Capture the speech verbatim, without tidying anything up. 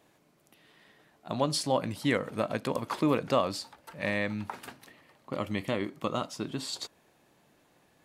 And one slot in here that I don't have a clue what it does, um, quite hard to make out, but that's it. Just